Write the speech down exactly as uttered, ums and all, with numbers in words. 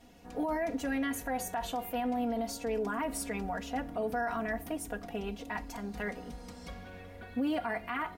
Or join us for a special Family Ministry live stream worship over on our Facebook page at ten thirty. We are at